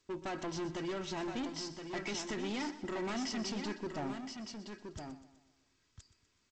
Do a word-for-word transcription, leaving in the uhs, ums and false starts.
Culpat als anteriors àmbits, aquesta via roman sense executar.